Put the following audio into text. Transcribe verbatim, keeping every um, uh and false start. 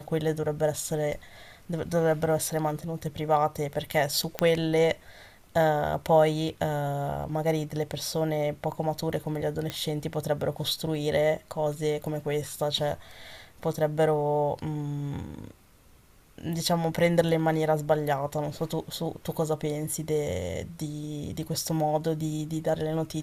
quelle dovrebbero essere, dov- dovrebbero essere mantenute private perché su quelle eh, poi eh, magari delle persone poco mature come gli adolescenti potrebbero costruire cose come questa, cioè potrebbero, mm, diciamo, prenderle in maniera sbagliata. Non so tu, su- tu cosa pensi de- di, di questo modo di, di dare le notizie.